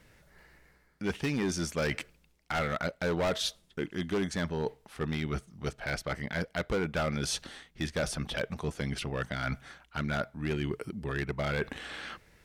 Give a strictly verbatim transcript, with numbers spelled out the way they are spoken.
The thing is, is like, I don't know, I, I watched a, a good example for me with, with pass blocking. I, I put it down as he's got some technical things to work on. I'm not really w- worried about it.